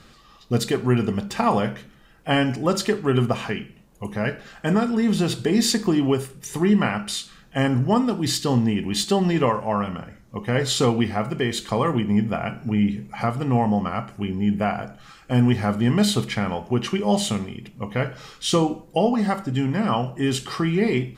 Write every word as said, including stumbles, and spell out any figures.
Let's get rid of the metallic, and let's get rid of the height, okay? And that leaves us basically with three maps and one that we still need. We still need our R M A, okay? So we have the base color, we need that. We have the normal map, we need that. And we have the emissive channel, which we also need, okay? So all we have to do now is create